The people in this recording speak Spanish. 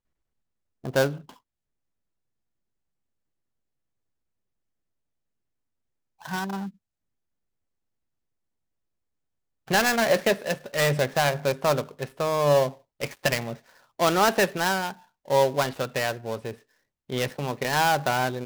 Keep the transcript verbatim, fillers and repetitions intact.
Entonces, ajá. No, no, no, es que es, es- eso, exacto, es todo, lo- es todo extremos. O no haces nada o one-shoteas voces. Y es como que, ah, tal.